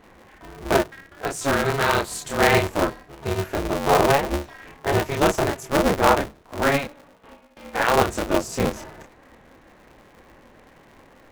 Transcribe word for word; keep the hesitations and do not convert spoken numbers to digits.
but a certain amount of strength or beef in the low end. And if you listen, it's really got a great balance of those two.